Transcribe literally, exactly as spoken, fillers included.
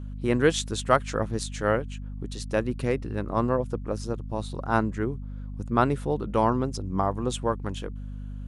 He enriched the structure of his church, which is dedicated in honor of the blessed Apostle Andrew, with manifold adornments and marvelous workmanship.